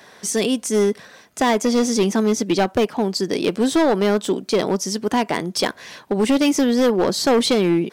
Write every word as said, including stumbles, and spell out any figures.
是一直在这些事情上面是比较被控制的，也不是说我没有主见，我只是不太敢讲。我不确定是不是我受限于